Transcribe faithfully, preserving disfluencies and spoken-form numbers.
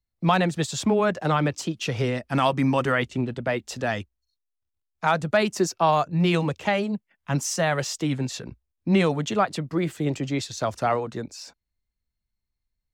My name is Mister Smallwood and I'm a teacher here and I'll be moderating the debate today. Our debaters are Neil McCain and Sarah Stevenson. Neil, would you like to briefly introduce yourself to our audience?